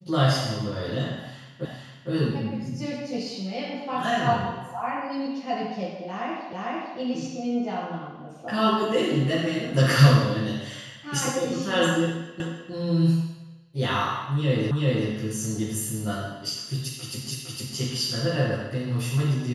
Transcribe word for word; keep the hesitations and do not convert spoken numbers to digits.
Kutuplaşma böyle. Böyle Hafif sürtüşme, ufak Evet. kavgalar, minik hareketler, ilişkinin canlanması. Kavga değil, demeyelim de kavga, hani. İşte, bu tarz Tartışma. bir, ımm, "Ya, niye öyle niye öyle yapıyorsun?" gibisinden, işte, küçük küçük, küçük küçük çekişmeler, evet, benim hoşuma gidiyor.